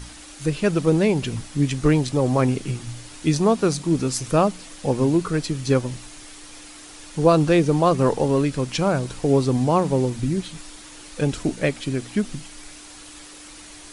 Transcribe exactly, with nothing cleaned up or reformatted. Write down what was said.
The head of an angel, which brings no money in, is not as good as that of a lucrative devil. One day the mother of a little child who was a marvel of beauty, and who acted a Cupid,